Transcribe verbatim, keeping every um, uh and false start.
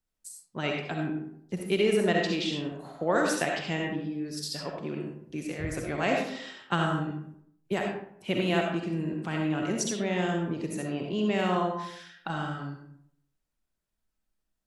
like um, it, it is a meditation course that can be used to help you in these areas of your life. Um, yeah, hit me up. You can find me on Instagram. You can send me an email. Um,